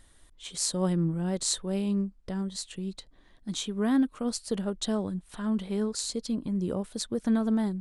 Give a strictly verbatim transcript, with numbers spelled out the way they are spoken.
She saw him ride swaying down the street, and she ran across to the hotel and found Hale sitting in the office with another man.